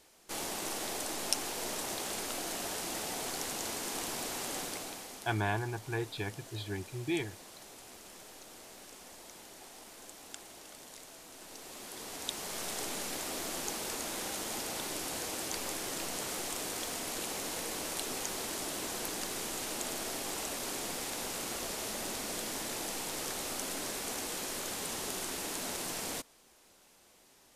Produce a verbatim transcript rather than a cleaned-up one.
A man in a plaid jacket is drinking beer.